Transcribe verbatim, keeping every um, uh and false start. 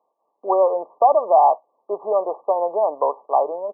where instead of that, if you understand, again, both flighting and